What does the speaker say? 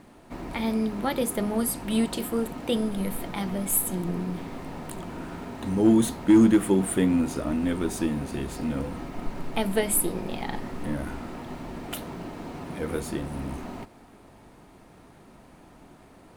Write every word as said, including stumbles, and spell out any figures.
And what is the most beautiful thing you've ever seen? The most beautiful things I've never seen is, you know. Ever seen, yeah. Yeah. Ever seen.